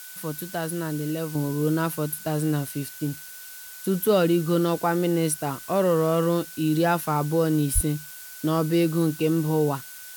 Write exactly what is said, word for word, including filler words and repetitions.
afọ two thousand eleven ruo n'afọ two thousand fifteen. Tutu ọ rigo n'ọkwa minista, ọ rụrụ ọrụ iri afọ abụọ na ise n'ọba ego nke mba ụwa.